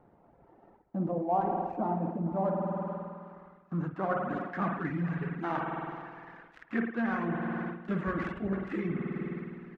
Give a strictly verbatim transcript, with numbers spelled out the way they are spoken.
And the light shineth in darkness, and the darkness comprehended it not. Skip down to verse fourteen.